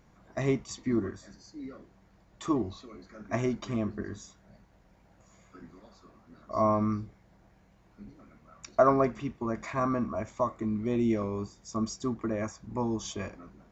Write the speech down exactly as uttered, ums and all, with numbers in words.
I hate disputers. Two, I hate campers. Um, I don't like people that comment my fucking videos, some stupid ass bullshit.